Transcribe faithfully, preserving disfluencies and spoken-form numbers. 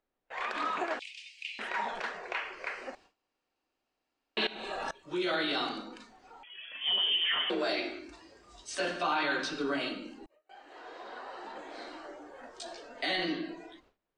We are young. Away. Set fire to the rain. And